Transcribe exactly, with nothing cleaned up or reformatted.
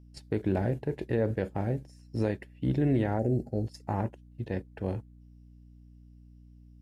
begleitet er bereits seit vielen Jahren als Art Director.